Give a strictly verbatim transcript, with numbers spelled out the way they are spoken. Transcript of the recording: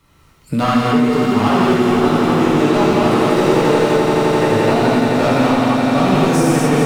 ನಾನು